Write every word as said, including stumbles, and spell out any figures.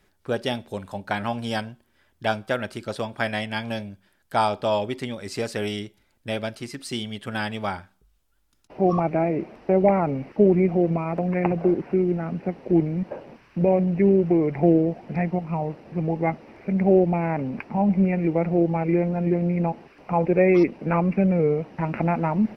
เพื่อแจ้งผลของการห้องเรียนดังเจ้าหน้าที่กระทรวงภายในนางหนึ่งกล่าวต่อวิทยุเอเชียเสรีในวันที่สิบสี่มิถุนายนนี้ว่าโทรมาได้แต่ว่าผู้ที่โทรมาต้องได้ระบุชื่อนามสกุลบอนอยู่เบอร์โทรให้พวกเฮาสมมุติว่าเพิ่นโทรมาห้องเรียนหรือว่าโทรมาเรื่องนั้นเรื่องนี้เนาะเฮาจะได้นำเสนอทางคณะนำ